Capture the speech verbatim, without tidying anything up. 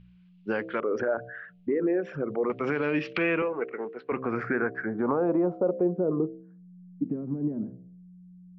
Ya, claro, o sea, vienes, alborotas el avispero, me preguntas por cosas de las que yo no debería estar pensando y te vas mañana.